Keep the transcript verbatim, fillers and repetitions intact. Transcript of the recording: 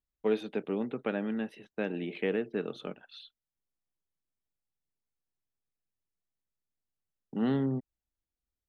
Por eso te pregunto, para mí una siesta ligera es de dos horas. Mm,